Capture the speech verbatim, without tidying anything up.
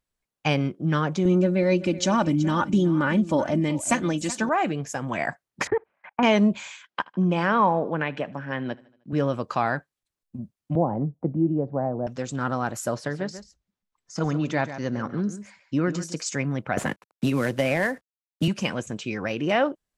and not doing a very good job and not being mindful, and then suddenly just arriving somewhere. And now when I get behind the wheel of a car, one, the beauty is where I live, there's not a lot of cell service. So when you drive through the mountains, you are just extremely present. You are there. You can't listen to your radio.